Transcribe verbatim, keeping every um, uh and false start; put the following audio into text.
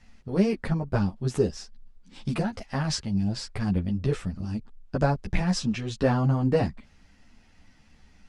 The way it come about was this. He got to asking us, kind of indifferent-like, about the passengers down on deck.